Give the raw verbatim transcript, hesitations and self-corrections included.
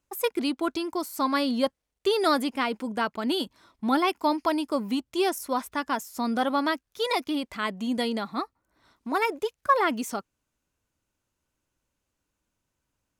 मासिक रिपोर्टिङको समय यति नजिक आइपुग्दा पनि मलाई कम्पनीको वित्तीय स्वास्थ्यका सन्दर्भमा किन केही थाहा दिँइदैन हँ? मलाई दिक्क लागिसक्यो।